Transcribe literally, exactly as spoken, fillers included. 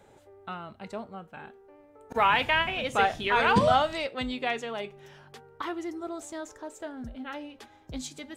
Um, I don't love that. Rye Guy is but a hero? I love it when you guys are like, I was in Little Snail's Custom and I and she did this